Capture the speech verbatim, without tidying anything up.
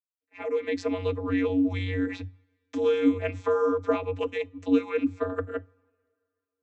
How do I make someone look real weird? Blue and fur, probably. Blue and fur.